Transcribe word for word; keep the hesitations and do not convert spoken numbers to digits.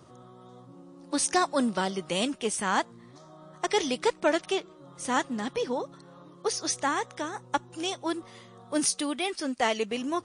उसका उन वालिदैन के साथ, अगर लिखत पढ़त के साथ ना भी हो, उस उस्ताद का अपने उन उन स्टूडेंट्स, उन तालिब इल्मों